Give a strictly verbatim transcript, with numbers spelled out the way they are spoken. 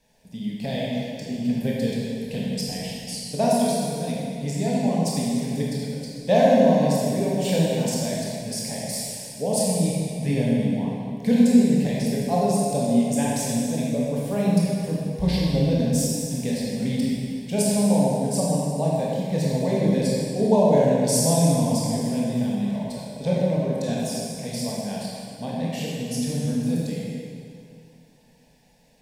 the U K to be convicted of killing his patients. But that's just the thing. He's the only one that's being convicted of it. Bear in mind the real chilling aspect of this case. Was he the only one? Could it be the case that others had done the exact same thing but refrained from pushing the limits and getting greedy? Just how long could someone like that keep getting away with it, all while wearing the smiling mask of your friendly family doctor? The total number of deaths in a case like that might make shipments two hundred fifty